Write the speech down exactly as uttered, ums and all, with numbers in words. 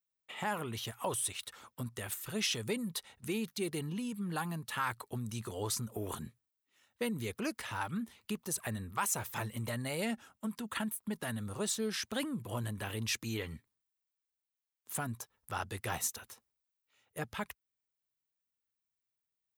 Herrliche Aussicht, und der frische Wind weht dir den lieben langen Tag um die großen Ohren. Wenn wir Glück haben, gibt es einen Wasserfall in der Nähe und du kannst mit deinem Rüssel Springbrunnen darin spielen. Fant war begeistert. Er packte